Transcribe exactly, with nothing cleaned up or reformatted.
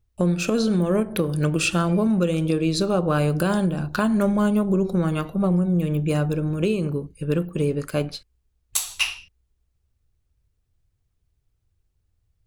Omushozi Moroto nigushangwa omu burengyerwa bwa Uganda kandi n'omwanya ogurikumanywa kubamu ebinyonyi bya buri muringo ebirikureebeka gye.